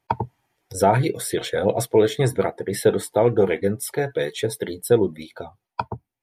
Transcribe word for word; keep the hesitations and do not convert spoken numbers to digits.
Záhy osiřel a společně s bratry se dostal do regentské péče strýce Ludvíka.